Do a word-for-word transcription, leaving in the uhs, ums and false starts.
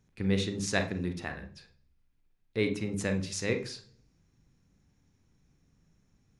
commissioned second lieutenant. eighteen seventy-six,